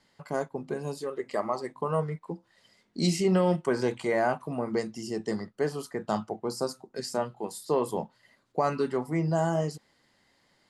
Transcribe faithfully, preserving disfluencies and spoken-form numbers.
cada compensación le queda más económico, y si no, pues le queda como en veintisiete mil pesos, que tampoco está, es tan costoso. Cuando yo fui, nada de eso